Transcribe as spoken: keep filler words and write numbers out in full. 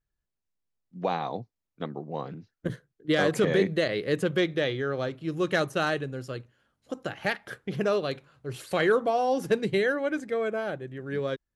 wow, number one. Yeah, okay. It's a big day. It's a big day. You're like, you look outside and there's like, what the heck? You know, like there's fireballs in the air. What is going on? And you realize